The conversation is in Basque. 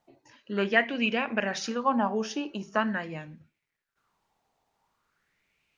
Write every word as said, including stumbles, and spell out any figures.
Lehiatu dira Brasilgo nagusi izan nahian.